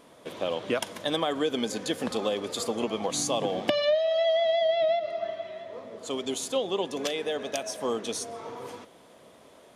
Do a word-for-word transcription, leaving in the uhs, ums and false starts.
pedal. Yep. And then my rhythm is a different delay with just a little bit more subtle. So there's still a little delay there, but that's for just